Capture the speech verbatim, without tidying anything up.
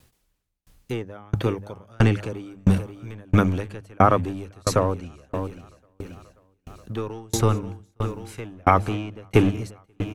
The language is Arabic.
إذاعة القرآن الكريم من المملكة العربية السعودية. دروس في العقيدة الإسلامية.